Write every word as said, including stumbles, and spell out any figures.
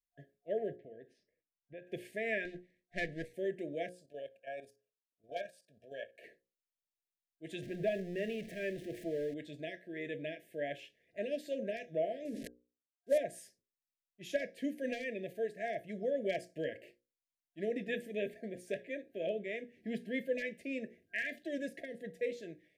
All reports that the fan had referred to Westbrook as Westbrick, which has been done many times before, which is not creative, not fresh, and also not wrong. Wes, you shot two for nine in the first half. You were Westbrick. You know what he did for the, the second, for the whole game? He was three for nineteen after this confrontation.